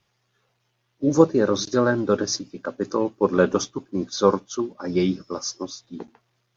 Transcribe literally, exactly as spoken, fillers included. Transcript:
Úvod je rozdělen do desíti kapitol podle dostupných vzorců a jejich vlastností.